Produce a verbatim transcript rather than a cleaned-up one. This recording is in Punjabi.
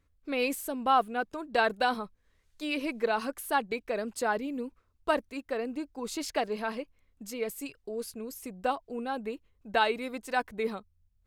ਮੈਂ ਇਸ ਸੰਭਾਵਨਾ ਤੋਂ ਡਰਦਾ ਹਾਂ ਕੀ ਇਹ ਗ੍ਰਾਹਕ ਸਾਡੇ ਕਰਮਚਾਰੀ ਨੂੰ ਭਰਤੀ ਕਰਨ ਦੀ ਕੋਸ਼ਿਸ਼ ਕਰ ਰਿਹਾ ਹੈ ਜੇ ਅਸੀਂ ਉਸ ਨੂੰ ਸਿੱਧਾ ਉਨ੍ਹਾਂ ਦੇ ਦਾਇਰੇ ਵਿੱਚ ਰੱਖਦੇ ਹਾਂ।